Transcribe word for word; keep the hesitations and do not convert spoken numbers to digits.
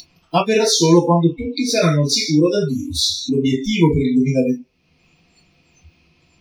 avverrà solo quando tutti saranno al sicuro dal virus. L'obiettivo per il duemilaventi